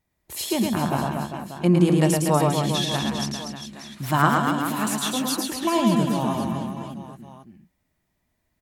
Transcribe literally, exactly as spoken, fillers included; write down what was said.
Pfchen aber, in dem das Bäumchen stand, war fast schon zu klein geworden.